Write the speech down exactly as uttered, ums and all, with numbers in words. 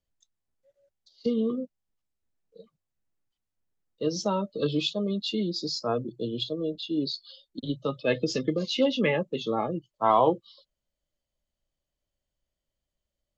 Sim, exato, é justamente isso, sabe? É justamente isso. E tanto é que eu sempre bati as metas lá e tal.